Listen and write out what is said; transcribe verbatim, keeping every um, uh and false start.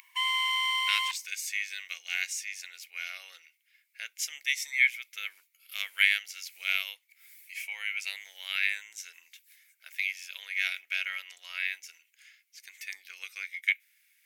not just this season, but last season as well, and had some decent years with the uh, Rams as well before he was on the Lions, and I think he's only gotten better on the Lions and has continued to look like a good